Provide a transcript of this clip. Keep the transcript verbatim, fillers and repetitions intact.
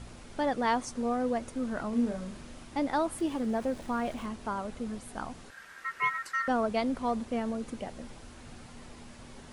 But at last Laura went to her own room, and Elsie had another quiet half hour to herself. Belle again called the family together.